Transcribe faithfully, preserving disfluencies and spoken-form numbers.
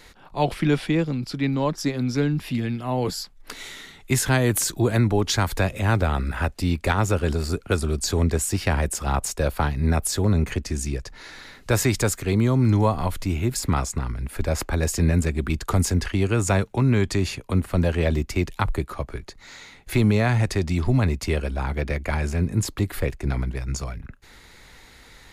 Auch viele Fähren zu den Nordseeinseln fielen aus. Israels U N-Botschafter Erdan hat die Gaza-Resolution des Sicherheitsrats der Vereinten Nationen kritisiert, dass sich das Gremium nur auf die Hilfsmaßnahmen für das Palästinensergebiet konzentriere, sei unnötig und von der Realität abgekoppelt. Vielmehr hätte die humanitäre Lage der Geiseln ins Blickfeld genommen werden sollen.